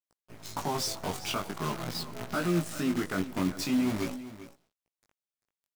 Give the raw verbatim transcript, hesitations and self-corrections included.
cause of traffic robbers. I don't think we can continue with